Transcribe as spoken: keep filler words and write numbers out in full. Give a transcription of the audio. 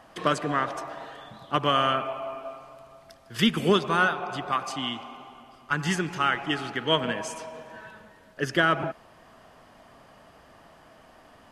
Spaß gemacht. Aber wie groß war die Party an diesem Tag, Jesus geboren ist? Es gab